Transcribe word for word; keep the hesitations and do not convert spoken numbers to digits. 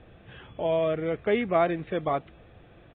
और कई बार इनसे बात